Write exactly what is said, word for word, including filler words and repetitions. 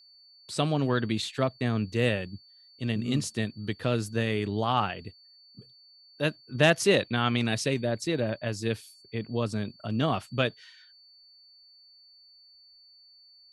someone were to be struck down dead in an mm-hmm. instant because they lied, that that's it. Now, I mean, I say that's it uh, as if it wasn't enough, but